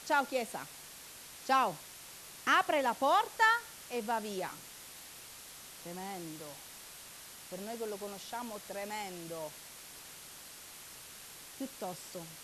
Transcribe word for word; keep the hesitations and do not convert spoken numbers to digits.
Ciao Chiesa. Ciao. Apre la porta e va via. Tremendo. Per noi che lo conosciamo, tremendo. Piuttosto